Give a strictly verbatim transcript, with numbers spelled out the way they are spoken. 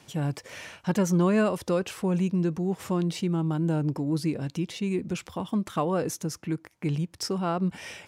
Hat, hat das neue auf Deutsch vorliegende Buch von Chimamanda Ngozi Adichie besprochen. Trauer ist das Glück, geliebt zu haben.